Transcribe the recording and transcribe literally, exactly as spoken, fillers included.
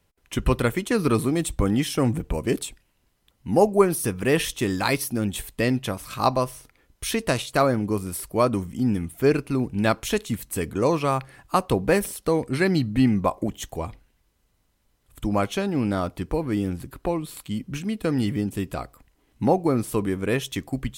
Czy potraficie zrozumieć poniższą wypowiedź? Mogłem se wreszcie lajsnąć w ten czas habas, przytaśtałem go ze składu w innym fyrtlu naprzeciw ceglarza, a to bez to, że mi bimba ućkła. W tłumaczeniu na typowy język polski brzmi to mniej więcej tak. Mogłem sobie wreszcie kupić